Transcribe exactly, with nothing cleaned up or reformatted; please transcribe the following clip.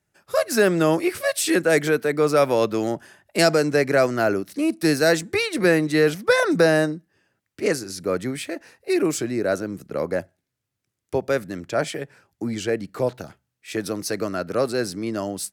Chodź ze mną i chwyć się także tego zawodu. Ja będę grał na lutni, ty zaś bić będziesz w bęben. Pies zgodził się i ruszyli razem w drogę. Po pewnym czasie ujrzeli kota, siedzącego na drodze z miną